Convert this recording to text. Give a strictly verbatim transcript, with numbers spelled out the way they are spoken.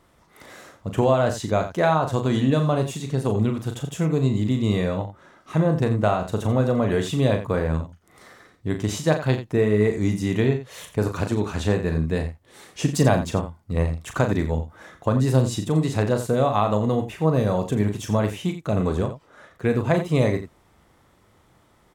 조아라 씨가 꺄 저도 일 년 만에 취직해서 오늘부터 첫 출근인 일 인이에요. 하면 된다. 저 정말 정말 열심히 할 거예요. 이렇게 시작할 때의 의지를 계속 가지고 가셔야 되는데 쉽진 않죠. 예, 축하드리고. 권지선 씨, 쫑지 잘 잤어요? 아, 너무너무 피곤해요. 어쩜 이렇게 주말에 휙 가는 거죠? 그래도 화이팅 해야겠